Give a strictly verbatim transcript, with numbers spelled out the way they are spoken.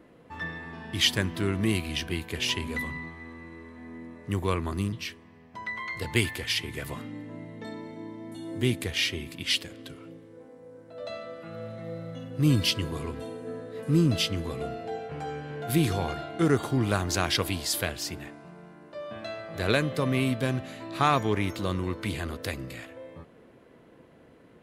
Istentől mégis békessége van. Nyugalma nincs, de békessége van. Békesség Istentől. Nincs nyugalom, nincs nyugalom. Vihar, örök hullámzás a víz felszíne. De lent a mélyben háborítlanul pihen a tenger.